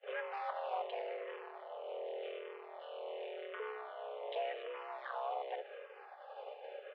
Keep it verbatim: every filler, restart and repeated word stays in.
Give me hope.